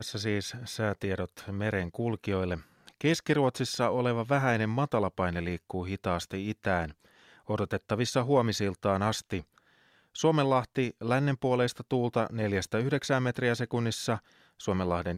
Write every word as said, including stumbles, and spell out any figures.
Tässä siis säätiedot meren kulkijoille. Keski-Ruotsissa oleva vähäinen matalapaine liikkuu hitaasti itään, odotettavissa huomisiltaan asti. Suomenlahti lännenpuoleista tuulta neljästä yhdeksään metriä sekunnissa, Suomenlahden